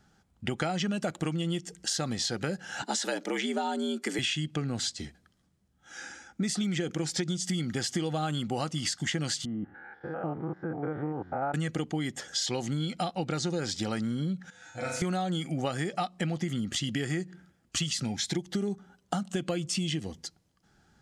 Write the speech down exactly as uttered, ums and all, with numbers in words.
Dokážeme tak proměnit sami sebe a své prožívání k vyšší plnosti. Myslím, že prostřednictvím destilování bohatých zkušeností a propojit slovní a obrazové sdělení, racionální úvahy a emotivní příběhy, přísnou strukturu a tepající život.